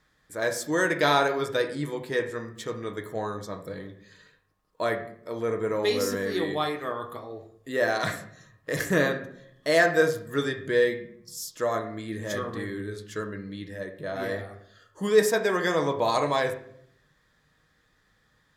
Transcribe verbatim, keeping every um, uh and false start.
I swear to God it was that evil kid from Children of the Corn or something. Like, a little bit older, Basically maybe. a white Urkel. Yeah. And and this really big, strong meathead German. dude. This German meathead guy. Yeah. Who they said they were going to lobotomize